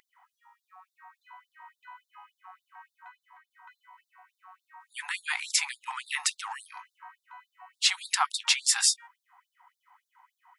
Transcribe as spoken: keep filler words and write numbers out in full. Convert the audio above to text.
You may be eating a woman entered the room. She went up to Jesus.